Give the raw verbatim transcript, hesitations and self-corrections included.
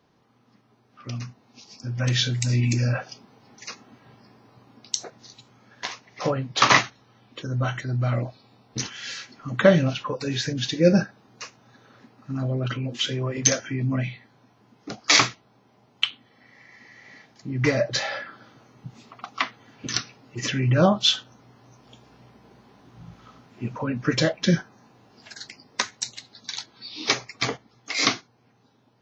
from the base of the uh, point to the back of the barrel. Okay, let's put these things together and have a little look, see what you get for your money. You get your three darts, your point protector,